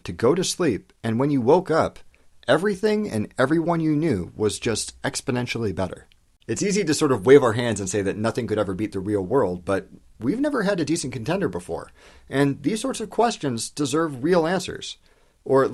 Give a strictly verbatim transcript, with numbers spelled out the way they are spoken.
to go to sleep, and when you woke up, everything and everyone you knew was just exponentially better. It's easy to sort of wave our hands and say that nothing could ever beat the real world, but we've never had a decent contender before, and these sorts of questions deserve real answers. Or